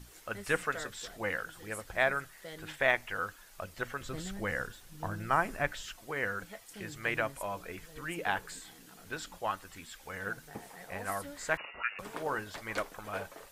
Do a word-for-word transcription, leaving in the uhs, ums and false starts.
a this difference of squares. We have a pattern to factor a difference of squares. Our nine x squared is made up of a three x, this quantity squared, and our second four is made up from a